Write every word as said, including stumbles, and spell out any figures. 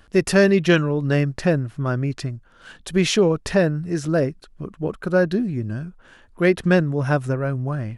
The Attorney-General named ten for my meeting. To be sure, ten is late, but what could I do, you know? Great men will have their own way.